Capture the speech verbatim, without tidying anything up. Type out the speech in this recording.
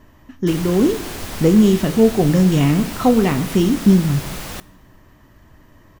Luyện đuối, lễ nghi phải vô cùng đơn giản, không lãng phí như vậy.